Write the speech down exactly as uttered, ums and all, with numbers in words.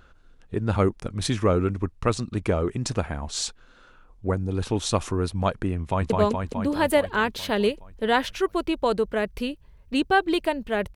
in the hope that Missus Rowland would presently go into the house when the little sufferers might be invited. দু হাজার আট সালে রাষ্ট্রপতি পদপ্রার্থী Republican প্রার্থী